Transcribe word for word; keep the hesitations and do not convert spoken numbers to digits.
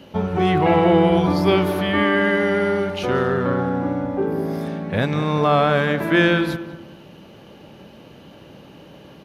He holds the future, and life is